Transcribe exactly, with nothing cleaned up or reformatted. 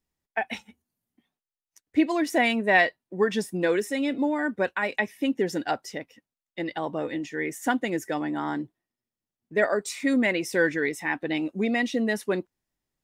Uh, people are saying that we're just noticing it more, but I, I think there's an uptick in elbow injuries. Something is going on. There are too many surgeries happening. We mentioned this when